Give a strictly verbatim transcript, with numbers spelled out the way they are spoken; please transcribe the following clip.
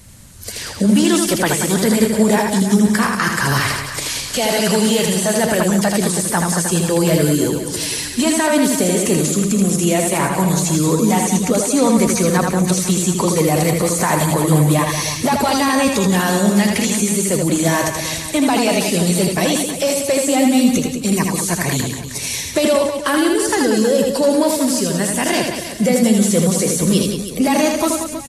Un virus que parece no tener cura y nunca acabar. ¿Qué hará el gobierno? Esa es la pregunta que nos estamos haciendo hoy al oído. Bien saben ustedes que en los últimos días se ha conocido la situación de acción a puntos físicos de la red postal en Colombia, la cual ha detonado una crisis de seguridad en varias regiones del país, especialmente en la costa caribe. Pero hablemos al oído de cómo funciona esta red. Desmenucemos esto. Miren, la red postal